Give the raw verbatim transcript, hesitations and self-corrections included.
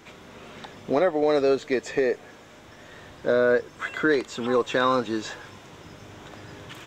Whenever one of those gets hit, uh, it creates some real challenges.